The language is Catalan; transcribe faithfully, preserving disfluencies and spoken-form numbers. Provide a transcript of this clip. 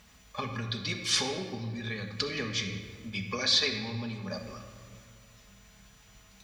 El prototip fou un bireactor lleuger, biplaça i molt maniobrable.